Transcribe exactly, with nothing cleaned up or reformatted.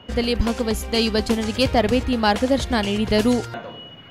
ಭಾಗವಹಿಸಿದ ಯುವಜನರಿಗೆ ತರಬೇತಿ ಮಾರ್ಗದರ್ಶನ ನೀಡಿದರು.